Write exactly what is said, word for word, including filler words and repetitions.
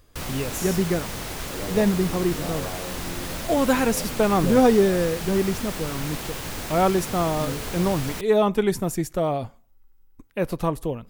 Yes. Jag diggar dem. Vem är din favorit av dem? Åh, oh, det här är så spännande. Du har ju, du har ju lyssnat på dem mycket. Ja, jag har lyssnat enormt mycket. Jag har inte lyssnat sista ett och ett halvt åren.